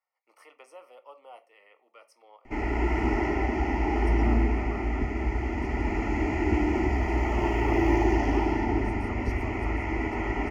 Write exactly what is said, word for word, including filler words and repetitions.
נתחיל בזה ועוד מעט הוא בעצמו...